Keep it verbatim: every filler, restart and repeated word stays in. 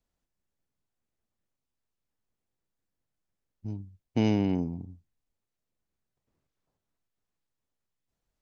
Hmm. Hmm.